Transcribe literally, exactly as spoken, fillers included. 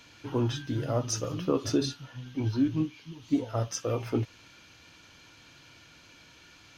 und die A zweiundvierzig, im Süden die A zweiundfünfzig.